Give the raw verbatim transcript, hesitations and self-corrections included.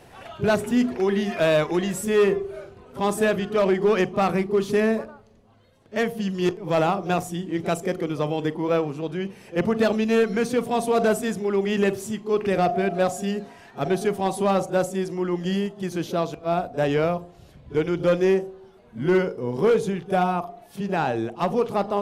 plastique au, ly euh, au lycée français Victor Hugo et par ricochet, infirmier. Voilà, merci. Une casquette que nous avons découvert aujourd'hui. Et pour terminer, Monsieur François d'Assise Moulungui, les psychothérapeutes. Merci à Monsieur François d'Assise Moulungui qui se chargera d'ailleurs de nous donner le résultat final. À votre attention.